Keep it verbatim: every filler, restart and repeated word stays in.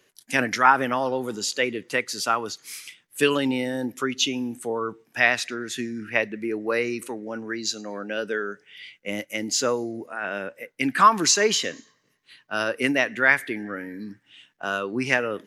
kind of driving all over the state of Texas. I was filling in, preaching for pastors who had to be away for one reason or another. And, and so uh, in conversation uh, in that drafting room, uh, we had a